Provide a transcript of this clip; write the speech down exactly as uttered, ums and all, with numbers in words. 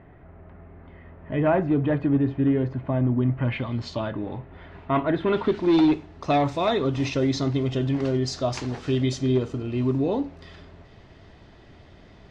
Hey guys, the objective of this video is to find the wind pressure on the sidewall. Um, I just want to quickly clarify or just show you something which I didn't really discuss in the previous video for the leeward wall.